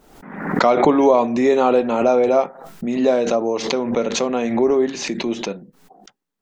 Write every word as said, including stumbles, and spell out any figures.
Kalkulu handienaren arabera, mila eta bostehun pertsona inguru hil zituzten.